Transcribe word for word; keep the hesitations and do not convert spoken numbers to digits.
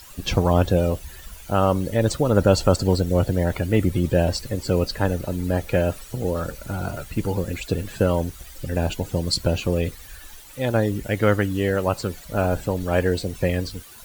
Toronto. Um, and it's one of the best festivals in North America, maybe the best, and so it's kind of a mecca for uh, people who are interested in film, international film especially. And I, I go every year. Lots of uh, film writers and fans